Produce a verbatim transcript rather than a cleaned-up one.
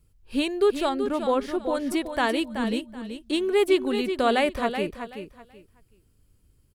হিন্দু চন্দ্র বর্ষপঞ্জির তারিখগুলি ইংরেজিগুলির তলায় থাকে।